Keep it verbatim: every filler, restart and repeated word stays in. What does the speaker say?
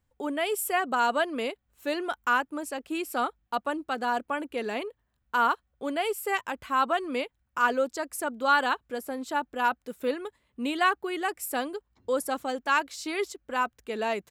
उन्नैस सए बावन मे फिल्म आत्मसखीसँ अपन पदार्पण कयलनि आ उन्नैस सए अठाबन मे आलोचकसब द्वारा प्रशंसा प्राप्त फिल्म नीलाकुयिलक सङ्ग ओ सफलताक शीर्ष प्राप्त कयलथि।